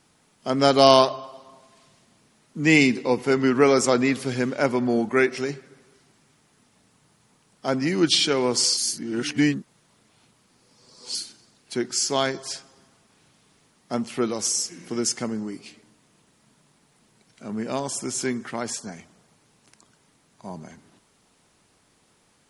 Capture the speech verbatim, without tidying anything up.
and that our need of him, we realize our need for him ever more greatly. And you would show us to excite and thrill us for this coming week. And we ask this in Christ's name. Amen.